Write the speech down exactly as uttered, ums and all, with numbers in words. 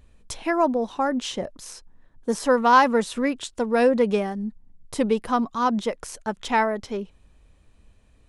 terrible hardships, the survivors reached the road again to become objects of charity.